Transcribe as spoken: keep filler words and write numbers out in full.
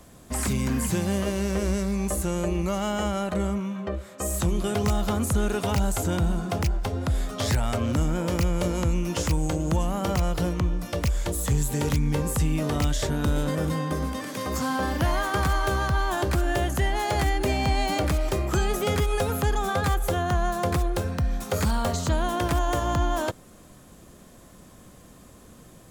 Сенсің сыңарым, сыңғырлаған сырғасы, жаның шуағын сөздеріңмен сыйлашы. Қара көзіме көздеріңнің сырласы, ғашық.